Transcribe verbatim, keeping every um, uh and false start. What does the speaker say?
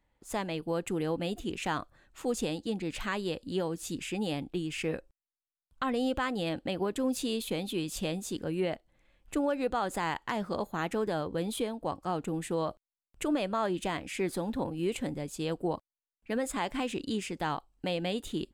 在美国主流媒体上，付钱印制插业已有几十年历史。二零一八年美国中期选举前几个月，中国日报在爱荷华州的文宣广告中说，中美贸易战是总统愚蠢的结果，人们才开始意识到美媒体